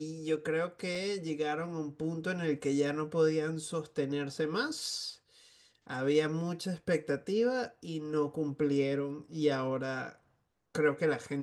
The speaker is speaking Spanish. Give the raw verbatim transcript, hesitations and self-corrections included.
Y yo creo que llegaron a un punto en el que ya no podían sostenerse más. Había mucha expectativa y no cumplieron. Y ahora creo que la gente